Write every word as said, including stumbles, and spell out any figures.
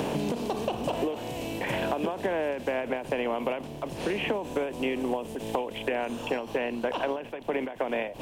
Look, I'm not going to badmouth anyone, but I'm, I'm pretty sure Bert Newton wants to torch down Channel ten, but unless they put him back on air.